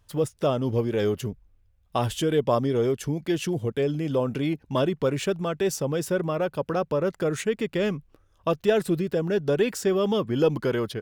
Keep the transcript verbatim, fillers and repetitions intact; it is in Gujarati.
અસ્વસ્થતા અનુભવી રહ્યો છું, આશ્ચર્ય પામી રહ્યો છું કે શું હોટલની લોન્ડ્રી મારી પરિષદ માટે સમયસર મારાં કપડાં પરત કરશે કે કેમ. અત્યાર સુધી તેમણે દરેક સેવામાં વિલંબ કર્યો છે.